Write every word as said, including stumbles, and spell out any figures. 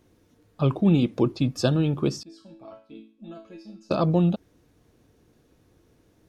Alcuni ipotizzano in questi scomparti una presenza abbondante